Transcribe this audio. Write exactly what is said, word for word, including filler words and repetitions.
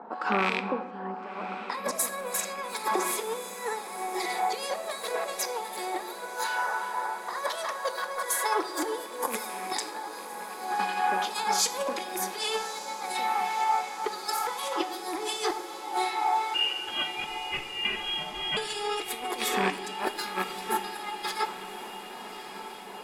calm.